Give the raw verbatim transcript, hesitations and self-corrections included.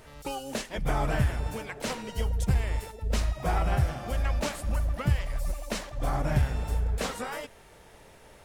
fool and bow down when I come to your town. Bow down when I'm Westbrook bound. Bow down.